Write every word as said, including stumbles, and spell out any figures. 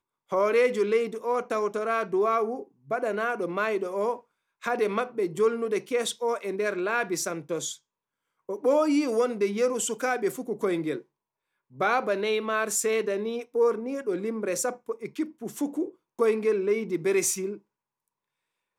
hoorejo leydi o tawtora duwawu baɗanaɗo mayɗo o hade maɓɓe jolnude kees o e nder laabi santos. O ɓooyi wonde yeru sukaaɓe fuku koyngel. Baaba Neymar seedani ɓorniɗo limre sappo e kippu fuku koyngel leydi Brésil.